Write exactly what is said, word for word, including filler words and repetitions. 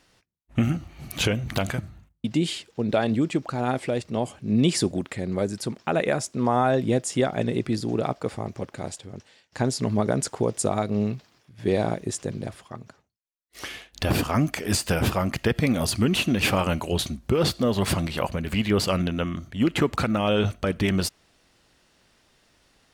Mhm. Schön, danke. Die dich und deinen YouTube-Kanal vielleicht noch nicht so gut kennen, weil sie zum allerersten Mal jetzt hier eine Episode Abgefahren Podcast hören. Kannst du noch mal ganz kurz sagen, wer ist denn der Frank? Der Frank ist der Frank Depping aus München. Ich fahre einen großen Bürstner, so fange ich auch meine Videos an in einem YouTube-Kanal, bei dem es